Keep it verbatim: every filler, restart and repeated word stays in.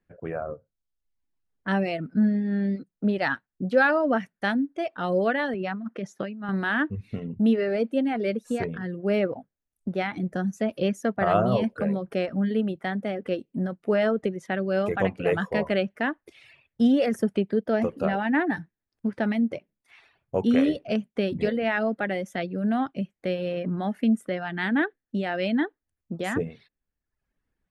cuidado? A ver, mm, mira, yo hago bastante ahora, digamos que soy mamá, Ujú. mi bebé tiene alergia Sí. al huevo, ¿ya? Entonces eso para Ah, mí es okey. como que un limitante de, okey, no puedo utilizar huevo Qué para que la masca complejo. crezca y el sustituto es la Total. banana, justamente. Y, Okey. este, yo Bien. le hago para desayuno, este, muffins de banana y avena, ¿ya? Sí.